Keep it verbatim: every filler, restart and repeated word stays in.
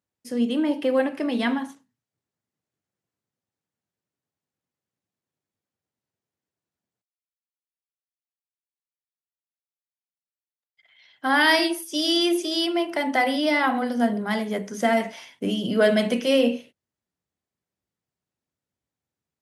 Eso, y dime, qué bueno que me llamas. Ay, sí, sí, me encantaría, amo los animales, ya tú sabes. Y igualmente que